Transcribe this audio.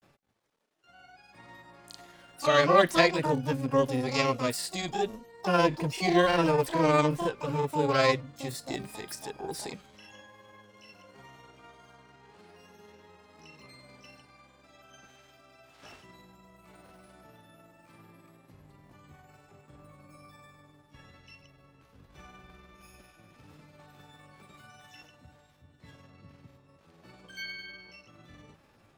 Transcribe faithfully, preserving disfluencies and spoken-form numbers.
Sorry, more technical difficulties again with my stupid uh, computer. I don't know what's going on with it, but hopefully what I just did fixed it. We'll see.